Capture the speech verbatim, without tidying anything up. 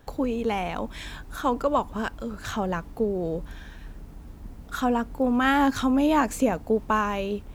คุยแล้วเขาก็บอกว่าเออเขารักกูเขารักกูมากเขาไม่อยากเสียกูไป